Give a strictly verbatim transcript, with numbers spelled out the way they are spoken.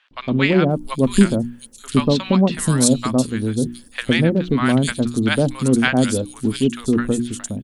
On the way up, Wapita, who felt somewhat timorous about the visit, had made up his mind as to the best mode of address with which to approach his friend.